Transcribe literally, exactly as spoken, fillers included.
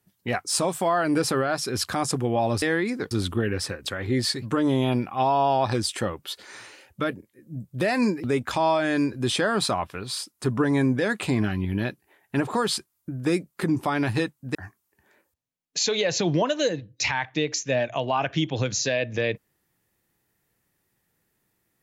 Yeah, so far in this arrest is Constable Wallace. They're either his greatest hits, right? He's bringing in all his tropes. But then they call in the sheriff's office to bring in their canine unit. And of course, they couldn't find a hit there. So, yeah, so one of the tactics that a lot of people have said that